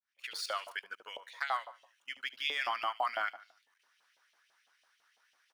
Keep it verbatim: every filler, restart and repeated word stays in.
yourself in the book, how you begin on a, on a